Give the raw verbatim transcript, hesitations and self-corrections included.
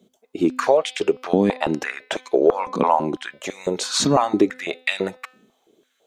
He called to the boy and they took a walk along the dunes surrounding the Ankh.